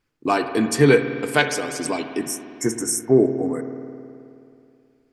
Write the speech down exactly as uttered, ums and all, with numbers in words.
Like, until it affects us, it's like it's just a sport almost.